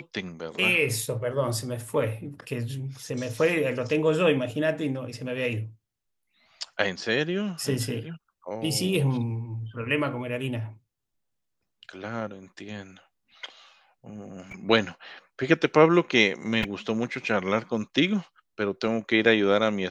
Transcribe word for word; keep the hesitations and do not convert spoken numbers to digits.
Putin, ¿verdad? Eso, perdón, se me fue. Que se me fue, lo tengo yo, imagínate, y, no, y se me había ido. ¿En serio? Sí, ¿En sí. serio? Oh, Y sí, es un problema comer harina. claro, entiendo. Mm, Bueno, fíjate, Pablo, que me gustó mucho charlar contigo, pero tengo que ir a ayudar a mi